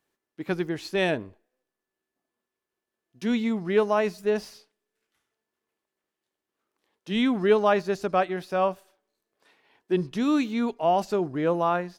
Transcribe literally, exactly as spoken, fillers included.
because of your sin. Do you realize this? Do you realize this about yourself? Then do you also realize